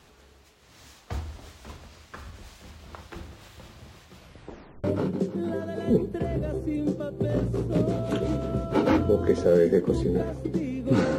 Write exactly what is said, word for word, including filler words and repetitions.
Vos que sabés de cocinar.